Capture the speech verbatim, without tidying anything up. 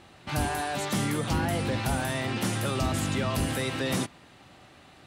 Past you hide behind, lost your faith in